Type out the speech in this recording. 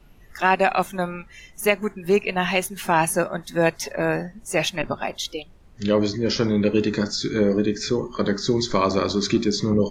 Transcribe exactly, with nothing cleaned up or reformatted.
gerade auf einem sehr guten Weg in der heißen Phase und wird äh, sehr schnell bereitstehen. Ja, wir sind ja schon in der Redaktion, Redaktionsphase, also es geht jetzt nur noch